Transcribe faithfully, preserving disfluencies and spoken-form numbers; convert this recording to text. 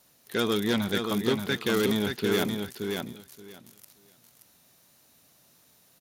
Cada guiones de conducta que ha venido estudiando.